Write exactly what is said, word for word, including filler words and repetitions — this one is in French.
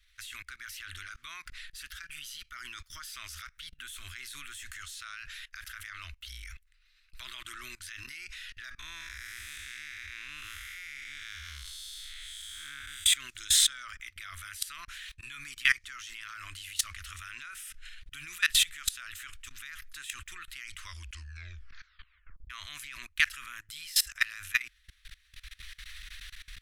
commerciale de la banque se traduisit par une croissance rapide de son réseau de succursales à travers l'Empire. Pendant de longues années, la banque de Sir Edgar Vincent, nommé directeur général en dix-huit cent quatre-vingt-neuf, de nouvelles succursales furent ouvertes sur tout le territoire ottoman. En environ quatre-vingt-dix à la veille